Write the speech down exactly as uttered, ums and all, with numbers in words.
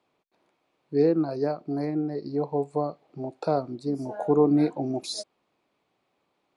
benaya mwene yehoyada umutambyi mukuru ni umusore